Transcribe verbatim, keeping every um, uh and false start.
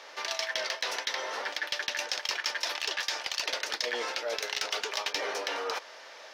Anything you can try to